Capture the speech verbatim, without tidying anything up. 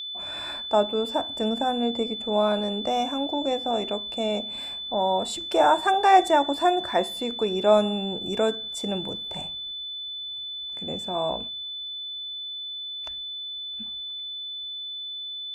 나도 사, 등산을 되게 좋아하는데 한국에서 이렇게 어, 쉽게 아, 산 가야지 하고 산 갈 수 있고 이런 이렇지는 못해. 그래서